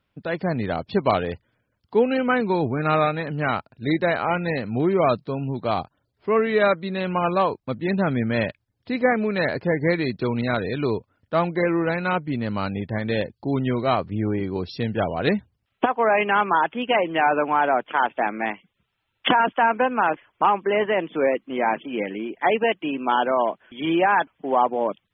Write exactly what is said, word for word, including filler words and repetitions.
တိုက်ခတ်နေတာဖြစ်ပါတယ်။ ကုန်းတွင်းပိုင်းကိုဝင်လာတာနဲ့အမျှလေတိုက်အားနဲ့မိုးရွာသွန်းမှုကဖလော်ရီဒါပြည်နယ်မှာလောက်မပြင်းထန်ပေမဲ့ထိခိုက်မှုနဲ့အခက်အခဲတွေကြုံနေရတယ်လို့တောင်ကယ်ရိုလိုင်းနားပြည်နယ်မှာနေထိုင်တဲ့ကိုညိုက ဗွီအိုအေကိုရှင်းပြပါတယ်။ ဆောက်ကိုရိုင်းနားမှာအထိခိုက်အများဆုံးကတော့ချာစတန်ပဲချာစတန်ဘက်မှာမောင်ပလဲဇန်ဆိုတဲ့နေရာရှိရလေအဲ့ဘက်ဒီမှာတော့ရေကဟိုပါပေါ့